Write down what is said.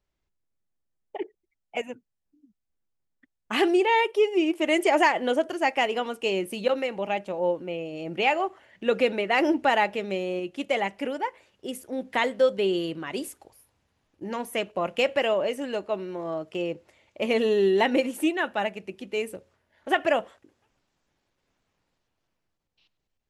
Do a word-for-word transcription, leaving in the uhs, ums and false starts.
Eso. Ah, mira qué diferencia. O sea, nosotros acá, digamos que si yo me emborracho o me embriago, lo que me dan para que me quite la cruda es un caldo de mariscos. No sé por qué, pero eso es lo como que el- la medicina para que te quite eso. O sea, pero